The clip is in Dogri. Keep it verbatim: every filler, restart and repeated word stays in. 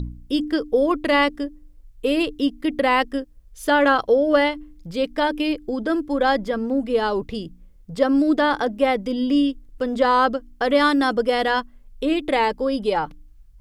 इक ओह् ट्रैक एह् इक ट्रैक साढ़ा ओह् ऐ जेह्का के उधमपुरा जम्मू गेआ उठी जम्मू दा अग्गै दिल्ली पंजाब हरियाणा बगैरा एह् ट्रैक होई गेआ